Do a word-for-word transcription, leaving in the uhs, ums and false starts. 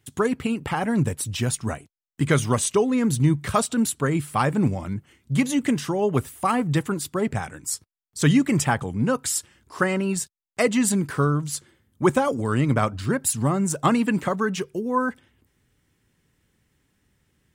Spray paint pattern that's just right. Because Rust-Oleum's new Custom Spray five in one gives you control with five different spray patterns. So you can tackle nooks, crannies, edges, and curves without worrying about drips, runs, uneven coverage, or